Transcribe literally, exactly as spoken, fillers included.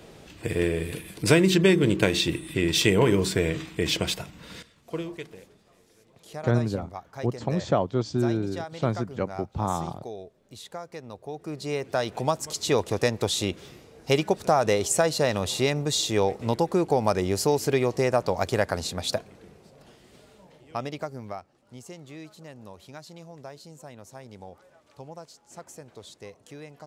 えー、在日米軍に対し支援を要請しました。これを受けて。跟你们讲，我从小就是算是比较不怕。石川県の航空自衛隊小松基地を拠点とし、ヘリコプターで被災者への支援物資を能登空港まで輸送する予定だと明らかにしました。アメリカ軍はにせんじゅういちねんの東日本大震災の際にも友達作戦として救援活動